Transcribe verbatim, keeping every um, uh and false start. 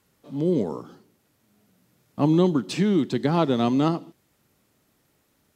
more. I'm number two to God, and I'm not